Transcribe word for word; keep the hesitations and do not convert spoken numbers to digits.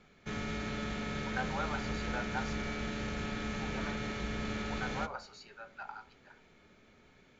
Una nueva sociedad nace. Obviamente, una nueva sociedad la habita.